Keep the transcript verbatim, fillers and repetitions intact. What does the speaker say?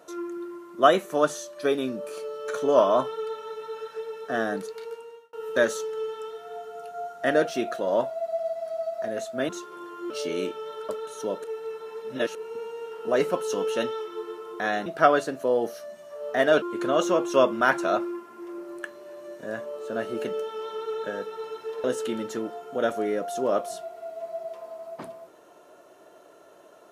Life Force Draining Claw, and there's Energy Claw, and there's main G absorb, there's Life Absorption, and powers involve energy. He can also absorb matter, uh, so that he can uh, color scheme into whatever he absorbs.